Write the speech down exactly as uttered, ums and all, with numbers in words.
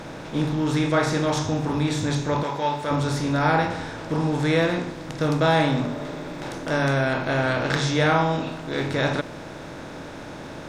Inclusive vai ser nosso compromisso neste protocolo que vamos assinar, promover também a, a região que é